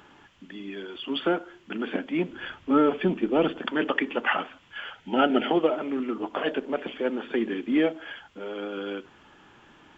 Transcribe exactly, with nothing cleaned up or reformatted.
بسوسة بالمسعدين في انتظار استكمال بقية الأبحاث. مع الملحوظة أن الوقائع تتمثل في أن السيدة هذه